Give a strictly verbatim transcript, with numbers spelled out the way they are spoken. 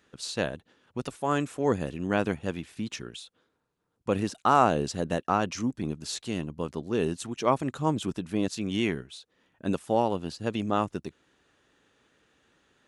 said, with a fine forehead and rather heavy features. But his eyes had that odd drooping of the skin above the lids which often comes with advancing years, and the fall of his heavy mouth at the